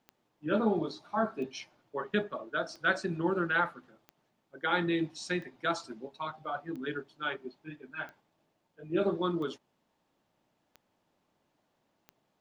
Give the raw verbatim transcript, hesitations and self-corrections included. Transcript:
The other one was Carthage or Hippo. That's that's in northern Africa. A guy named Saint Augustine. We'll talk about him later tonight. Was big in that. And the other one was